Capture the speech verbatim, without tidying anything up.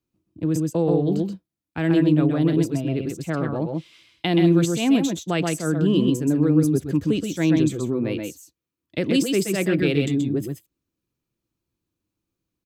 It was, it was old. I don't, I don't even know when it was made. made. It was terrible. And, and we were sandwiched like sardines in the rooms with complete strangers for roommates. At least they segregated you with